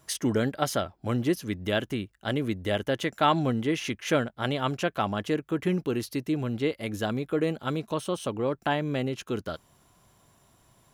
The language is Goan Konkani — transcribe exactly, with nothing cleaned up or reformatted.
स्टुडंट आसा, म्हणजेच विद्यार्थी, आनी विद्यार्थ्याचें काम म्हणजे शिक्षण आनी आमच्या कामाचेर कठीण परिस्थिती म्हणजे एक्जामी कडेन आमी कसो सगळो टायम मॅनेज करतात.